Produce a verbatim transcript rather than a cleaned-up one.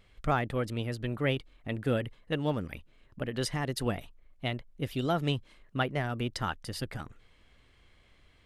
Pride towards me has been great and good and womanly, but it has had its way, and, if you love me, might now be taught to succumb.